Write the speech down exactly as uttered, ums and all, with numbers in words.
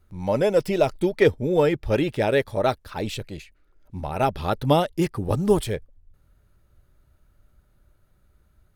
મને નથી લાગતું કે હું અહીં ફરી ક્યારેય ખોરાક ખાઈ શકીશ. મારા ભાતમાં એક વંદો છે.